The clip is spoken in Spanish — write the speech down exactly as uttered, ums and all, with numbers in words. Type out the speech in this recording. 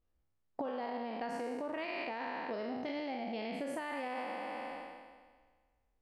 Con la alimentación correcta podemos tener la energía necesaria